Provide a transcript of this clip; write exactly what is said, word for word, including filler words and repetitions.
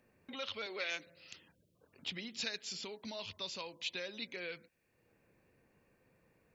Eigentlich, weil äh, die Schweiz hat es so gemacht, dass auch Bestellungen